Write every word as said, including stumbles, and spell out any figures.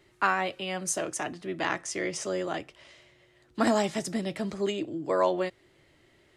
I am so excited to be back. Seriously, like, my life has been a complete whirlwind.